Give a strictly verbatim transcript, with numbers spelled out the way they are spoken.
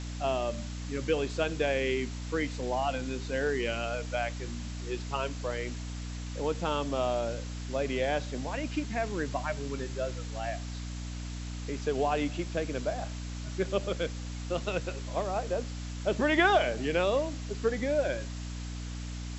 Um, you know, Billy Sunday preached a lot in this area back in his time frame. And one time, uh, a lady asked him, "Why do you keep having revival when it doesn't last?" He said, "Why do you keep taking a bath?" All right, that's that's pretty good. You know, that's pretty good.